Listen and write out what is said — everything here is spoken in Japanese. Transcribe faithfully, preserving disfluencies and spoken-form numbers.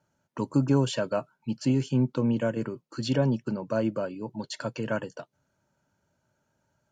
六業者が密輸品とみられるクジラ肉の売買を持ちかけられた